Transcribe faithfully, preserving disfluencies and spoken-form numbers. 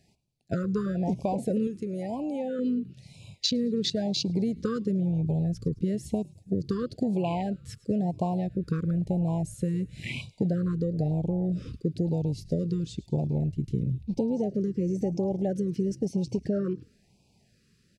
a doua mea casă în ultimii ani. Și Negru și Alb și Gri, tot de Mimi Brănescu, o piesă, cu, tot cu Vlad, cu Natalia, cu Carmen Tănase, cu Dana Dogaru, cu Tudor Istodor și cu Adrian Titieni. Tocmai de acum, dacă există două ori Vlad Zamfirescu, să știi că